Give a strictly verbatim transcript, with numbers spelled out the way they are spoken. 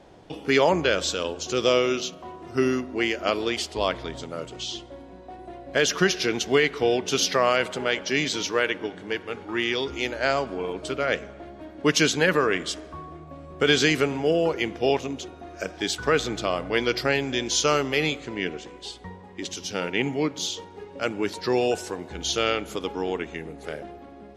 beyond ourselves to those who we are least likely to notice. As Christians, we're called to strive to make Jesus' radical commitment real in our world today, which is never easy, but is even more important at this present time when the trend in so many communities is to turn inwards and withdraw from concern for the broader human family.